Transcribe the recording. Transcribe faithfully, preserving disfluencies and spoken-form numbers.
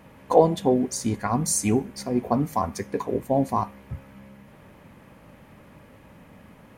乾燥是減少細菌繁殖的好方法